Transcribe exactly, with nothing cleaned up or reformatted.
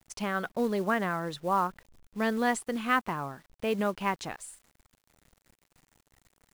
town only one hour's walk. Run less than half hour. They'd no catch us.